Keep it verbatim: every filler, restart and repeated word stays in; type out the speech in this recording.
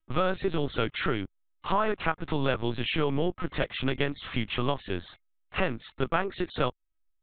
Verse is also true. Higher capital levels assure more protection against future losses. Hence, the banks itself